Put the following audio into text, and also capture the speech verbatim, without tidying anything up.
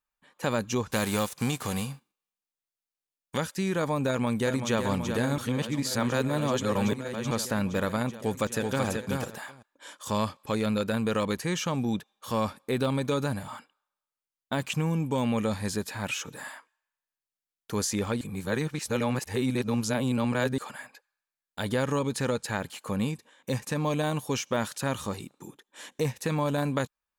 توجه دریافت می‌کنی؟ وقتی روان درمانگری جوان بودم، خیلی سمردمن آجارم خواستند بروند قوت قلب می‌دادم. خواه پایان دادن به رابطهشان بود، خواه ادامه دادن آن. اکنون با ملاحظه تر شدم. توصیه های میوری بیستالامت هیل دمزعینم رد کنند. اگر رابطه را ترک کنید، احتمالاً خوشبخت‌تر خواهید بود. احتمالاً